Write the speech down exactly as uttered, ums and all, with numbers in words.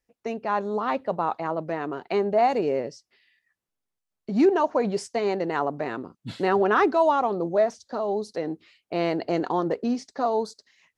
think I like about Alabama, and that is, you know where you stand in Alabama. Now, when I go out on the West Coast and and and on the East Coast,